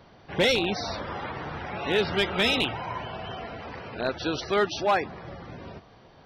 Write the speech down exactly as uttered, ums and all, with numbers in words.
base is McVaney. That's his third swipe.